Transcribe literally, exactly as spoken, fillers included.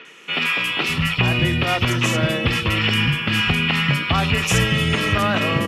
I'd be proud to say I can see my own.